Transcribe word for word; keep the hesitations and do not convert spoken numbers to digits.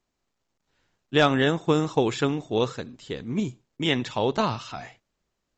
两人婚后生活很甜蜜，面朝大海。